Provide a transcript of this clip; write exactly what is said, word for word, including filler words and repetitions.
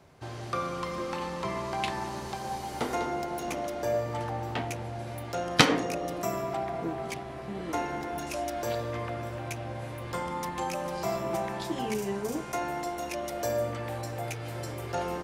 Cute.